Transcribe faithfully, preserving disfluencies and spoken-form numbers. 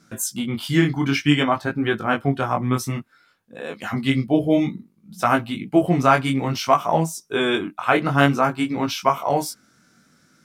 jetzt gegen Kiel ein gutes Spiel gemacht, hätten wir drei Punkte haben müssen. Äh, wir haben gegen Bochum, sah, Bochum sah gegen uns schwach aus, äh, Heidenheim sah gegen uns schwach aus.